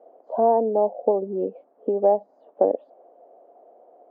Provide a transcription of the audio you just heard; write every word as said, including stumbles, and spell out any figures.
Ta Nochulli, he rests first.